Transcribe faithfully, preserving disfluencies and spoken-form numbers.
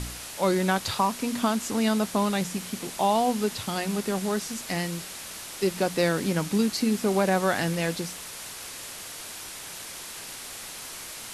or you're not talking constantly on the phone. I see people all the time with their horses, and they've got their, you know, Bluetooth or whatever, and they're just